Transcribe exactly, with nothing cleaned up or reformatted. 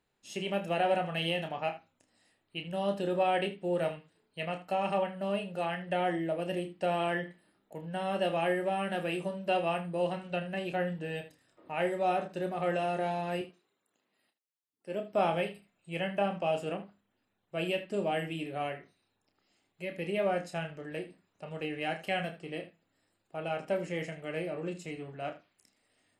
ஸ்ரீமத் வரவரமுனையே நமக. இன்னோ திருவாடிப்பூரம் எமக்காக வண்ணோ இங்கு ஆண்டாள் அவதரித்தாள். குன்னாத வாழ்வான வைகுந்த வான்போகந்தன்னை இகழ்ந்து ஆழ்வார் திருமகளாராய். திருப்பாவை இரண்டாம் பாசுரம். வையத்து வாழ்வீர்கள். இங்கே பெரியவாச்சான் பிள்ளை தம்முடைய வியாக்கியானத்திலே பல அர்த்த விசேஷங்களை அருளி செய்துள்ளார்.